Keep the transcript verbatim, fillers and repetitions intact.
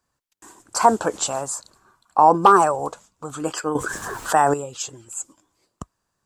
Temperatures are mild with little variations.